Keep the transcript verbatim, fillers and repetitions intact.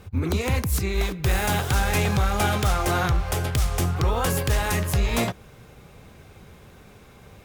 Мне тебя, ай, мало-мало, просто